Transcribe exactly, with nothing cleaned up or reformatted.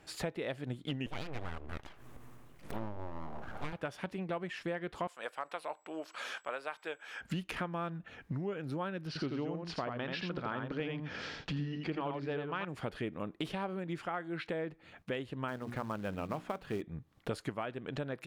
das Z D F nicht in mich eingeladen hat. Das hat ihn, glaube ich, schwer getroffen. Er fand das auch doof, weil er sagte, wie kann man nur in so eine Diskussion zwei Menschen mit reinbringen, die genau dieselbe Meinung vertreten. Und ich habe mir die Frage gestellt, welche Meinung kann man denn da noch vertreten? Dass Gewalt im Internet